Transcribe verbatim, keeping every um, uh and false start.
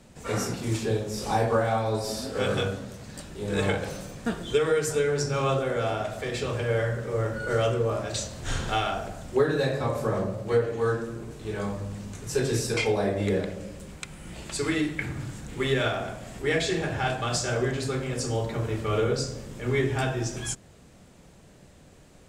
executions, eyebrows, or, you know. There, there was there was no other uh, facial hair or or otherwise. Uh, Where did that come from? Where where you know, it's such a simple idea. So we we uh, we actually had had mustache. We were just looking at some old company photos, and we had had these